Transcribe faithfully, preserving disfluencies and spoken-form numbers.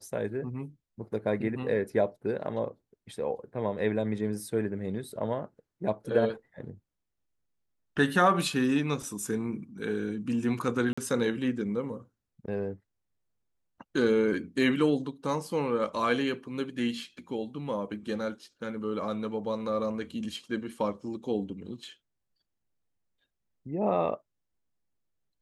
Hı yapsaydı hı. mutlaka Hı gelip hı. evet yaptı ama işte o, tamam evlenmeyeceğimizi söyledim henüz ama yaptı der Evet. yani. Peki abi şeyi nasıl? Senin e, bildiğim kadarıyla sen evliydin değil mi? Evet. E, Evli olduktan sonra aile yapında bir değişiklik oldu mu abi? Genel hani böyle anne babanla arandaki ilişkide bir farklılık oldu mu hiç? Ya